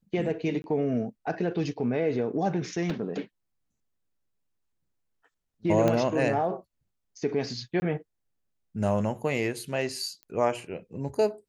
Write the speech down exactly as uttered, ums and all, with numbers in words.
que é daquele com aquele ator de comédia, o Adam Sandler, que ele é um Não, é. astronauta. Você conhece esse filme? Não, não conheço, mas eu acho. Eu nunca